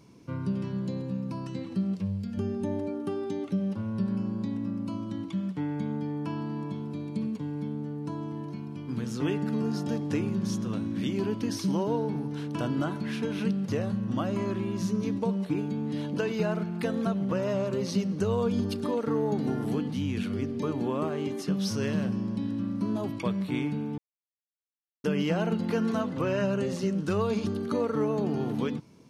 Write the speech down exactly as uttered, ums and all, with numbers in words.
Ми звикли з дитинства вірити слову, та наше життя має різні боки. Доярка на березі доїть корову, в воді ж відбивається все навпаки. Доярка на березі доїть корову, в воді